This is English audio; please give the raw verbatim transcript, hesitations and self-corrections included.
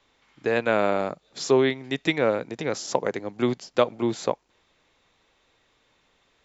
Then uh sewing knitting a knitting a sock, I think a blue dark blue sock.